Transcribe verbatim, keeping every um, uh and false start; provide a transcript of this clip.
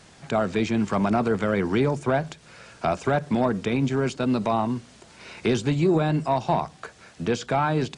our vision from another very real threat, a threat more dangerous than the bomb? Is the U N a hawk, disguised